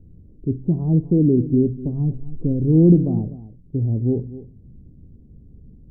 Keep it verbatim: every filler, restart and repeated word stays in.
तो चार से लेके पाँच करोड़ बार जो है वो